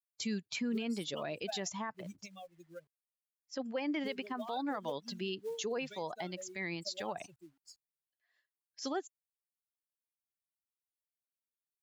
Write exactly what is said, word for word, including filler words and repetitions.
to tune into joy. It just happened. So when did it become vulnerable to be joyful and experience joy? So let's